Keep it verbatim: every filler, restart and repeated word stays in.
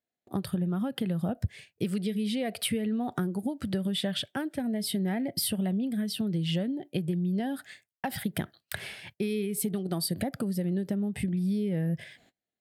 entre le Maroc et l'Europe et vous dirigez actuellement un groupe de recherche international sur la migration des jeunes et des mineurs africains. Et c'est donc dans ce cadre que vous avez notamment publié euh,